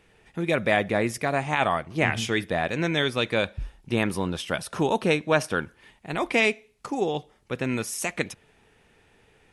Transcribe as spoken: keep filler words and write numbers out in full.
And we got a bad guy. He's got a hat on. Yeah, mm-hmm. sure, he's bad. And then there's like a damsel in distress. Cool. Okay, Western. And okay, cool. But then the second